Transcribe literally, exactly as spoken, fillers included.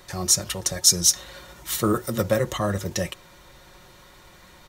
in Central Texas for the better part of a decade.